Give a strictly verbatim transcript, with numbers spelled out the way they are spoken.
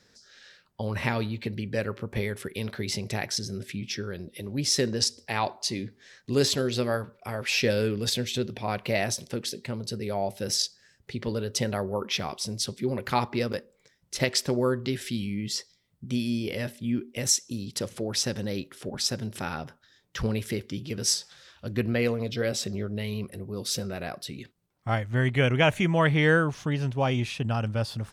on how you can be better prepared for increasing taxes in the future. And, and we send this out to listeners of our, our show, listeners to the podcast, and folks that come into the office, people that attend our workshops. And so if you want a copy of it, text the word diffuse, D E F U S E, to four seven eight, four seven five, two zero five zero. Give us a good mailing address and your name, and we'll send that out to you. All right, very good. We got a few more here. Reasons why you should not invest in a